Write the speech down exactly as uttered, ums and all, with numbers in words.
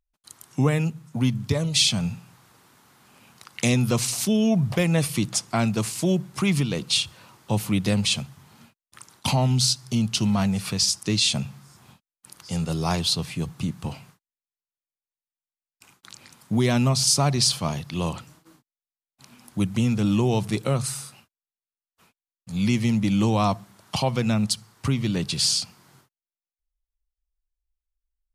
when redemption and the full benefit and the full privilege of redemption comes into manifestation in the lives of your people. We are not satisfied, Lord, with being the low of the earth, living below our covenant privileges.